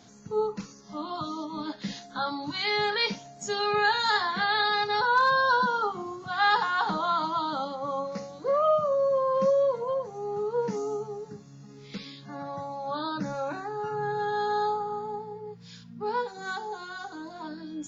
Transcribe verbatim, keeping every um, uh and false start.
Ooh, ooh, I'm willing to run. Oh, oh, ooh, I wanna run, run.